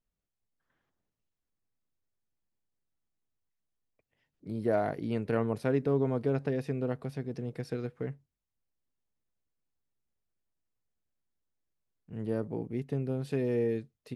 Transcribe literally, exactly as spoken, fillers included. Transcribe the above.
Y ya, y entre almorzar y todo, como a qué hora estáis haciendo las cosas que tenéis que hacer después. Ya, pues, viste, entonces, si